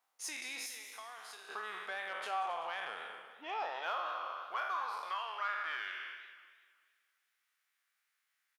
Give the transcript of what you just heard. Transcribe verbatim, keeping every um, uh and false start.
C D C and Carnes did a pretty bang up job on Wendell. Yeah, you know, Wendell's an alright dude.